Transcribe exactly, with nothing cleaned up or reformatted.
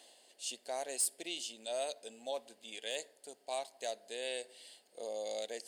și care sprijină în mod direct partea de uh, rețea